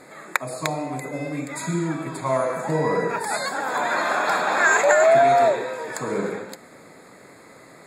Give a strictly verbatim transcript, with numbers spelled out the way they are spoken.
a song with only two guitar chords to make it sort of